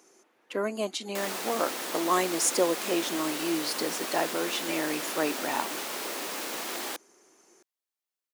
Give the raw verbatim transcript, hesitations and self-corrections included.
During engineering work, the line is still occasionally used as a diversionary freight route.